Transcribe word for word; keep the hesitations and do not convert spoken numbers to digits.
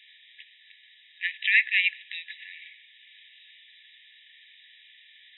Настройка Xbox.